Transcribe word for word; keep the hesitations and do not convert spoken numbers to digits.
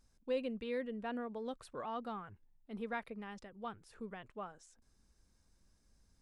Wig and beard and venerable looks were all gone, and he recognized at once who Wrent was.